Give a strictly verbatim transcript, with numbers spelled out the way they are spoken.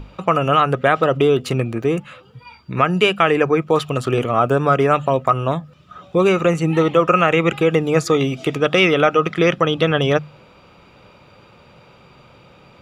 பண்ணனால அந்த பேப்பர் அப்படியே வச்சுன்னு இருந்தது. மண்டே காலையில் போய் போஸ்ட் பண்ண சொல்லியிருக்காங்க. அதே மாதிரி தான் பண்ணோம். ஓகே ஃப்ரெண்ட்ஸ், இந்த டவுட்டரை நிறைய பேர் கேட்டிருந்தீங்க. ஸோ கிட்டத்தட்ட இது எல்லா டவுட்டும் கிளியர் பண்ணிட்டேன்னு நினைக்கிறேன்.